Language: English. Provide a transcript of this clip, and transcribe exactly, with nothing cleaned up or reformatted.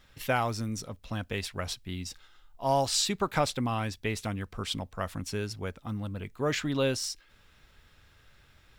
thousands of plant-based recipes, all super customized based on your personal preferences with unlimited grocery lists.